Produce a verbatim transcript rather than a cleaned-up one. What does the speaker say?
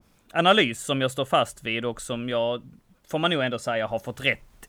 analys som jag står fast vid och som jag, får man nog ändå säga, har fått rätt